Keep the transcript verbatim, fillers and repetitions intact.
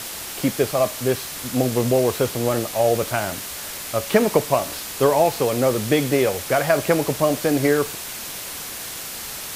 keep this up, this mobile blower system running all the time. Uh, chemical pumps, they're also another big deal. Got to have chemical pumps in here